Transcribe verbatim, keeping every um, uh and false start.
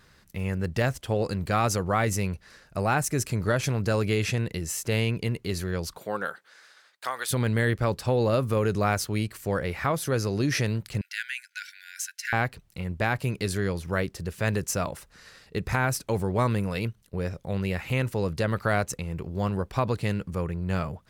And the death toll in Gaza rising. Alaska's congressional delegation is staying in Israel's corner. Congresswoman Mary Peltola voted last week for a House resolution condemning the Hamas attack and backing Israel's right to defend itself. It passed overwhelmingly, with only a handful of Democrats and one Republican voting no.